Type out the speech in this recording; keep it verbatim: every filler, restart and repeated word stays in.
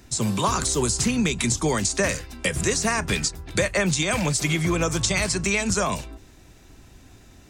some blocks so his teammate can score instead. If this happens, BetMGM wants to give you another chance at the end zone.